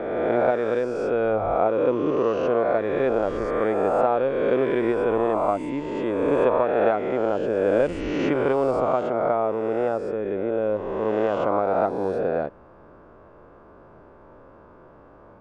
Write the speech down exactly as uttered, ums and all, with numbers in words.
se poate de activ în acest demers și împreună să facem ca România să devină România cea mare de acum o sută de ani.